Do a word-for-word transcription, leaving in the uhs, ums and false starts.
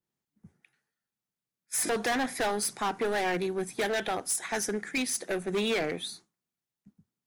Sildenafil's popularity with young adults has increased over the years.